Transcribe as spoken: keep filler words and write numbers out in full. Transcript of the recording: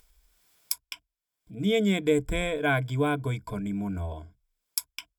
Niĩ nyendete rangi wa ngoikoni mũno.